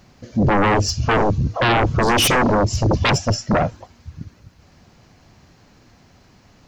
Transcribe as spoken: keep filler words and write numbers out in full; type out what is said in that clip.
The wasteful pole position will sit fastest left.